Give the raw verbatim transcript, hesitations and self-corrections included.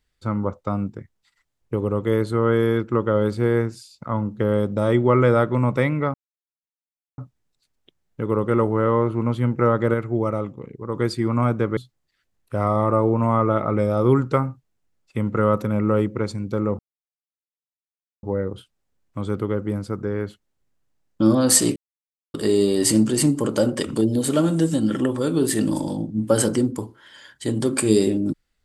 Usan bastante. Yo creo que eso es lo que a veces, aunque da igual la edad que uno tenga, yo creo que los juegos uno siempre va a querer jugar algo. Yo creo que si uno desde pequeño, ya ahora uno a la, a la edad adulta, siempre va a tenerlo ahí presente en los juegos. No sé tú qué piensas de eso. No, sí, eh, siempre es importante, pues no solamente tener los juegos, sino un pasatiempo. Siento que